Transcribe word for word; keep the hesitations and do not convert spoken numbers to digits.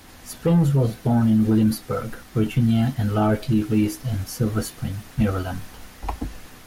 Springs was born in Williamsburg, Virginia and largely raised in Silver Spring, Maryland.